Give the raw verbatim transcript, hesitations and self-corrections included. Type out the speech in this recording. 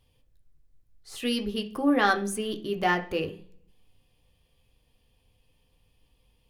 Shri Bhiku Ramji ইডাটে